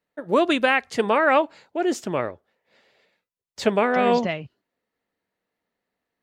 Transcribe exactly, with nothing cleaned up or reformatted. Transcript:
We'll be back tomorrow. What is tomorrow? Tomorrow. Thursday.